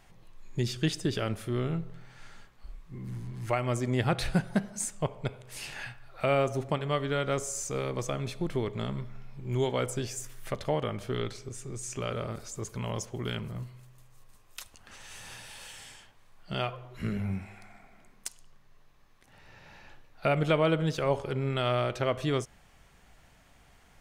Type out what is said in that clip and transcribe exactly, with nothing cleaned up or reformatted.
nicht richtig anfühlen, weil man sie nie hat, so, ne? äh, sucht man immer wieder das, äh, was einem nicht gut tut, ne? Nur weil es sich vertraut anfühlt. Das ist leider, ist das genau das Problem, ne? Ja. Äh, mittlerweile bin ich auch in äh, Therapie, was